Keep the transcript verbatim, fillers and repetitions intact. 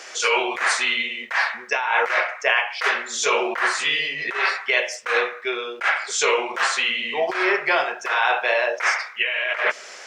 Sow the seed, direct action. Sow the seed, it gets the goods. Sow the seed, we're gonna divest. Yeah.